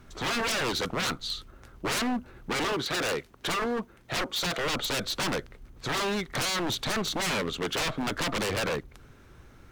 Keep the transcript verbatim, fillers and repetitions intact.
Three ways at once. One, relieves headache. Two, helps settle upset stomach. Three, calms tense nerves which often accompany headache.